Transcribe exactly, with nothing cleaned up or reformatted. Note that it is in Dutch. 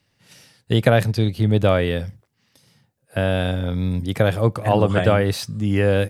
Je krijgt natuurlijk je medaille. Um, je krijgt ook en alle medailles een. die je